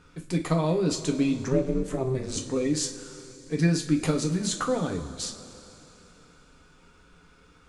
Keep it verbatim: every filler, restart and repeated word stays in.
If the Carl is to be driven from his place, it is because of his crimes.